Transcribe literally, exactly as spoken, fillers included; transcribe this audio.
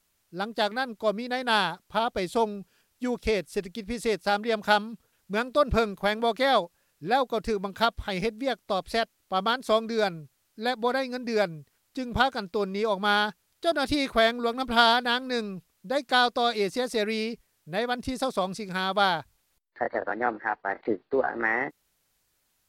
หลังจากนั้นก็มีนายหน้าพาไปส่งอยู่เขตเศรษฐกิจพิเศษสามเหลี่ยมคำเมืองต้นเพิงแขวงบ่อแก้วแล้วก็ถูกบังคับให้เฮ็ดเวียกตอบแชทประมาณสองเดือนและบ่ได้เงินเดือนจึงพากันตนหนีออกมาเจ้าหน้าที่แขวงหลวงน้ำพานางหนึ่งได้กล่าวต่อเอเชียเสรีในวันที่ยี่สิบสองสิงหาคมว่าเขาจะก็ยอมรับว่าถูกตัวมา